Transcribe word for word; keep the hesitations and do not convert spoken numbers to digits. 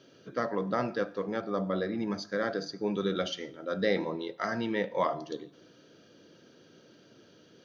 spettacolo Dante è attorniato da ballerini mascherati a secondo della scena, da demoni, anime o angeli.